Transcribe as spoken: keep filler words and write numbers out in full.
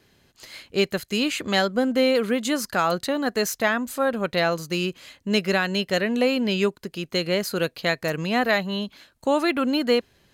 ਇਹ ਤਫਤੀਸ਼ ਮੈਲਬਨ ਦੇ ਰਿਜਸ ਕਾਰਲਟਨ ਅਤੇ ਸਟੈਮਫਰਡ ਹੋਟੈਲਸ ਦੀ ਨਿਗਰਾਨੀ ਕਰਨ ਲਈ ਨਿਯੁਕਤ ਕੀਤੇ ਗਏ ਸੁਰੱਖਿਆ ਕਰਮੀਆਂ ਰਾਹੀਂ ਕੋਵਿਡ ਉੱਨੀ ਦੇ